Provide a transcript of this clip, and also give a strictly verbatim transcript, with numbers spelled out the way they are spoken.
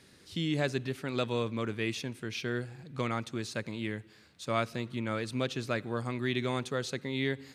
he has a different level of motivation for sure going on to his second year. So I think, you know, as much as like we're hungry to go on to our second year,